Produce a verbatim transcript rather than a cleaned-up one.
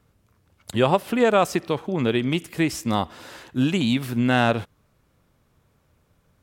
Jag har flera situationer i mitt kristna liv när